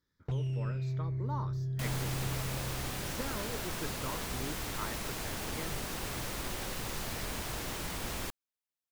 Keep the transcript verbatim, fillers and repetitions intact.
For a stop loss. Sell if the stock moves five percent again.